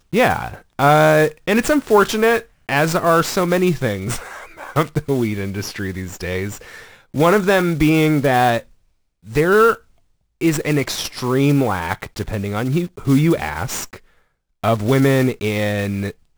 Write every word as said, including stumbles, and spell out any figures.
Yeah, uh, and it's unfortunate, as are so many things about the weed industry these days. One of them being that there is an extreme lack, depending on who, who you ask, of women in